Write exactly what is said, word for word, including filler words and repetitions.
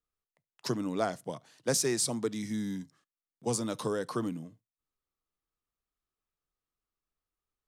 criminal life. But let's say it's somebody who wasn't a career criminal.